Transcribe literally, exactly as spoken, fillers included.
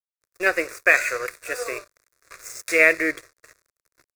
Nothing special, it's just a standard